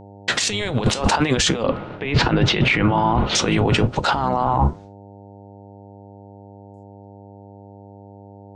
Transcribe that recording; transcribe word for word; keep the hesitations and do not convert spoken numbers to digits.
是因为我知道他那个是个悲惨的结局吗？所以我就不看了。